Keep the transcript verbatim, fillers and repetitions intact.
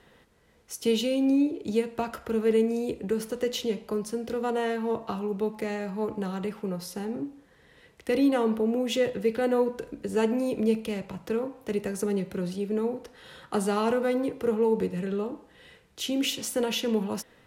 Stěžejní je pak provedení dostatečně koncentrovaného a hlubokého nádechu nosem, který nám pomůže vyklenout zadní měkké patro, tedy takzvaně prozívnout, a zároveň prohloubit hrdlo, čímž se našemu hlasu